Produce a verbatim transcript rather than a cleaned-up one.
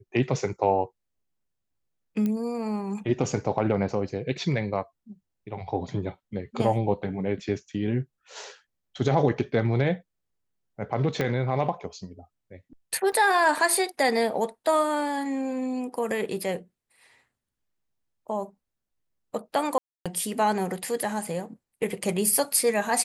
데이터 센터, 음, 데이터 센터 관련해서 이제 액심 냉각 이런 거거든요. 네, 네. 그런 것 때문에 지에스티를 투자하고 있기 때문에 네, 반도체는 하나밖에 없습니다. 네. 투자하실 때는 어떤 거를 이제, 어, 어떤 거 기반으로 투자하세요? 이렇게 리서치를 하시